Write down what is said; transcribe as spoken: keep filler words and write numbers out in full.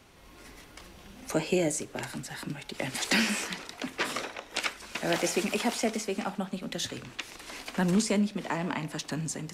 vorhersehbaren Sachen möchte ich einverstanden sein. Aber deswegen, ich habe es ja deswegen auch noch nicht unterschrieben. Man muss ja nicht mit allem einverstanden sein.